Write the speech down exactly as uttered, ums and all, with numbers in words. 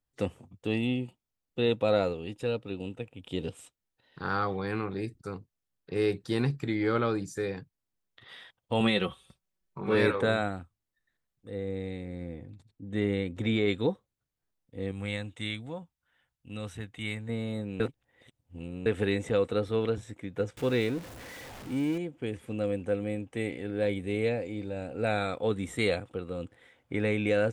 Listo, estoy preparado. Echa la pregunta que quieras. Ah, bueno, listo. Eh, ¿quién escribió la Odisea? Homero, Homero. poeta eh, de griego, eh, muy antiguo. No se tienen mm, referencia a otras obras escritas por él. Y pues fundamentalmente la idea y la, la Odisea, perdón, y la Ilíada